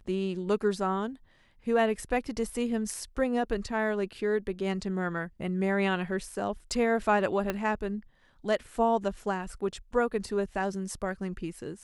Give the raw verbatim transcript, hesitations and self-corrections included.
The lookers-on, who had expected to see him spring up entirely cured, began to murmur, and Mariana herself, terrified at what had happened, let fall the flask, which broke into a thousand sparkling pieces.